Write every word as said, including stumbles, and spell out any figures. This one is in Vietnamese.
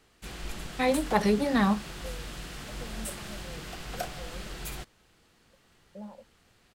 Hay đấy, bà thấy như nào?